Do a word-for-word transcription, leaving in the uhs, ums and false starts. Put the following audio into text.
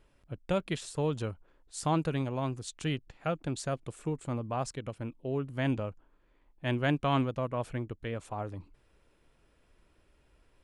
A Turkish soldier sauntering along the street helped himself to fruit from the basket of an old vendor and went on without offering to pay a farthing.